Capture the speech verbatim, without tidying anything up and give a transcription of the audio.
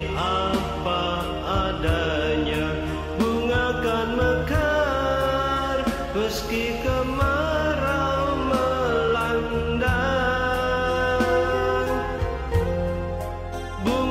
Apa adanya bunga kan mekar meski kemarau melanda.